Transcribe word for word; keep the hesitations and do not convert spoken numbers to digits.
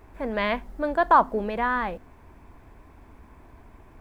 เห็นไหมมึงก็ตอบกูไม่ได้